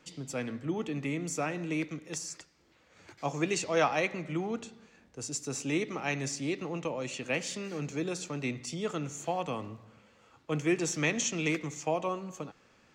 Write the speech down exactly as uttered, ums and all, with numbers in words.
mit seinem Blut, in dem sein Leben ist. Auch will ich euer Eigenblut, das ist das Leben eines jeden unter euch, rächen und will es von den Tieren fordern und will das Menschenleben fordern von